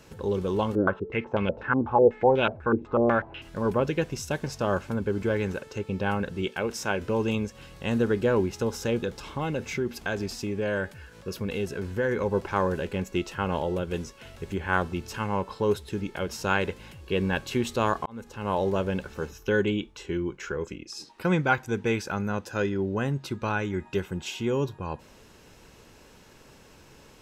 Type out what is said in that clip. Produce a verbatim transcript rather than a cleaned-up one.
a little bit longer. Actually takes down the Town Hall for that first star, and we're about to get the second star from the Baby Dragons, taking down the outside buildings. And there we go, we still saved a ton of troops, as you see there. This one is very overpowered against the Town Hall elevens. If you have the Town Hall close to the outside, getting that two star on the Town Hall eleven for thirty-two trophies. Coming back to the base, I'll now tell you when to buy your different shields while